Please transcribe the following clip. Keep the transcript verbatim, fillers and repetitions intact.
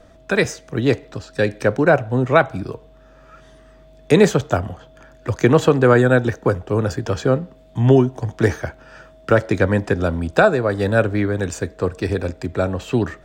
Tres proyectos que hay que apurar muy rápido. En eso estamos. Los que no son de Vallenar les cuento, es una situación muy compleja. Prácticamente en la mitad de Vallenar vive en el sector que es el altiplano sur.